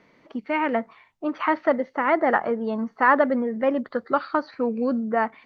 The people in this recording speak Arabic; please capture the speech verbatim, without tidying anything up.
فعلا. انت حاسة بالسعادة؟ لا، يعني السعادة بالنسبة لي بتتلخص في وجود